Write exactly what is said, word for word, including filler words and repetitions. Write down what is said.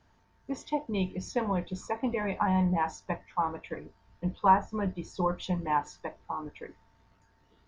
This technique is similar to secondary ion mass spectrometry and plasma desorption mass spectrometry.